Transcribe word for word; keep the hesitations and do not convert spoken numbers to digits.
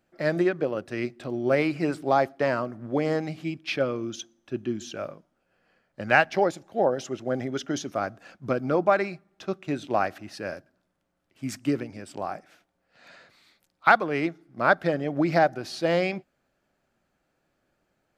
and the ability to lay his life down when he chose to do so. And that choice, of course, was when he was crucified. But nobody took his life, he said. He's giving his life. I believe, my opinion, we have the same